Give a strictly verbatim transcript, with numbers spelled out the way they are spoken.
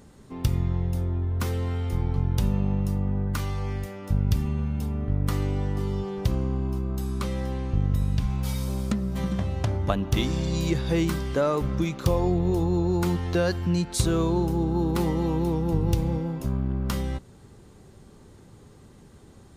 Panti hay ta bui khâu tất ni châu